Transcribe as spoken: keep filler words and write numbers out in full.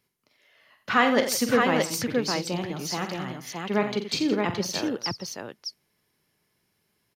Pilot supervised, supervised Daniel Sackheim directed two episodes. episodes.